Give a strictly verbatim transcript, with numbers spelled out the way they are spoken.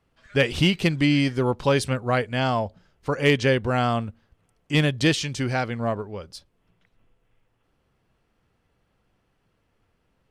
that he can be the replacement right now for A J. Brown in addition to having Robert Woods?